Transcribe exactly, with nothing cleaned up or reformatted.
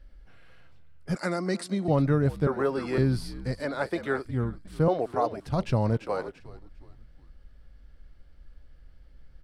And, and it makes me wonder if there really is, and I think your your film will probably touch on it, but